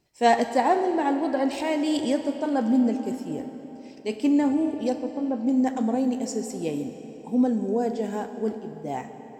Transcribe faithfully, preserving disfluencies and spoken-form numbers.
فالتعامل مع الوضع الحالي يتطلب منا الكثير، لكنه يتطلب منا أمرين أساسيين هما المواجهة والإبداع.